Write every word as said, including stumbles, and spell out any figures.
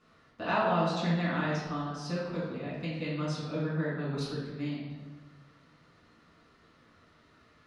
The outlaws turned their eyes upon us so quickly I think they must have overheard my whispered command.